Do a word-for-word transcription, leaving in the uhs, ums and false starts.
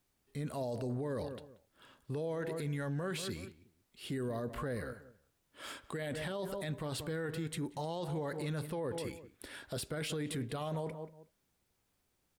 in all the world. Lord, in your mercy, hear our prayer. Grant health and prosperity to all who are in authority, especially to Donald